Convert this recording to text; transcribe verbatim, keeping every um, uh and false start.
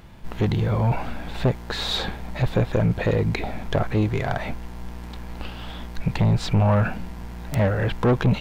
video fix ffmpeg.avi. Okay, some more errors. Broken